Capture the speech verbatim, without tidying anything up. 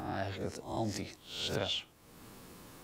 eigenlijk het anti-stress.